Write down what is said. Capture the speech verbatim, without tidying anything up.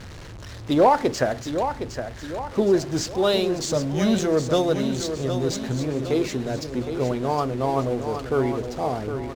The architect, the architect, the architect who is displaying some user abilities in this communication that's been going on and on over a period of time